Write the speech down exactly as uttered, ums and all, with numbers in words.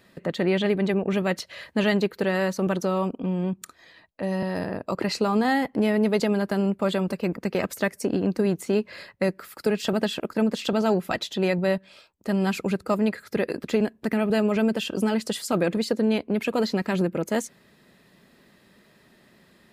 Czyli jeżeli będziemy używać narzędzi, które są bardzo mm, e, określone, nie, nie wejdziemy na ten poziom takiej, takiej abstrakcji i intuicji, w który trzeba też, któremu też trzeba zaufać, czyli jakby ten nasz użytkownik, który, czyli tak naprawdę możemy też znaleźć coś w sobie. Oczywiście to nie, nie przekłada się na każdy proces,